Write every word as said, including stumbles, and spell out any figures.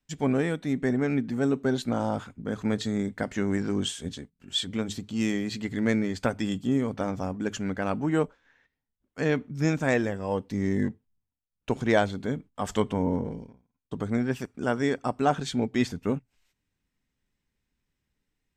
υπονοεί ότι περιμένουν οι developers να έχουμε έτσι κάποιο είδους έτσι, συγκλονιστική ή συγκεκριμένη στρατηγική όταν θα μπλέξουμε με καραμπούγιο. Ε, δεν θα έλεγα ότι το χρειάζεται αυτό το, το παιχνίδι. Δηλαδή απλά χρησιμοποιήστε το.